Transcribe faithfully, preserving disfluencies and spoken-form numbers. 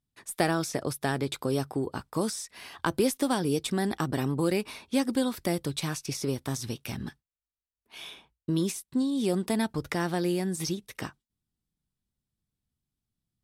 Staral se o stádečko jaků a koz a pěstoval ječmen a brambory, jak bylo v této části světa zvykem. Místní Jontena potkávali jen zřídka.